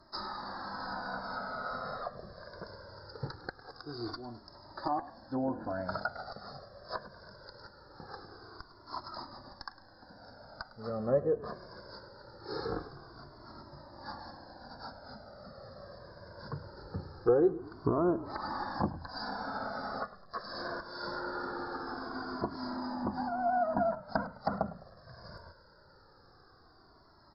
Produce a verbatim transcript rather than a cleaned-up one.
This is one cocked door frame. You gonna make it? Ready? All right.